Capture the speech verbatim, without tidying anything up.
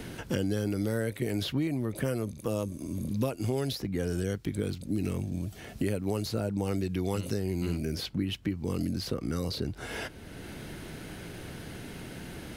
And then America and Sweden were kind of uh, butting horns together there because, you know, you had one side wanted me to do one thing, and then Swedish people wanted me to do something else. And